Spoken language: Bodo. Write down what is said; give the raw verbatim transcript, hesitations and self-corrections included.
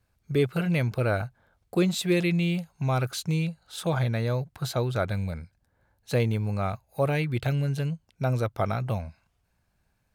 बेफोर नेमफोरा क्वींसबेरीनि मार्क्सनि सहायनायाव फोसाव जादोंमोन, जायनि मुङा अराय बिथांमोनजों नांजाबफाना दं।